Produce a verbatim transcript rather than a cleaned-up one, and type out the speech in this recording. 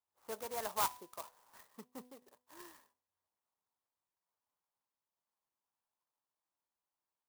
Yo quería los básicos.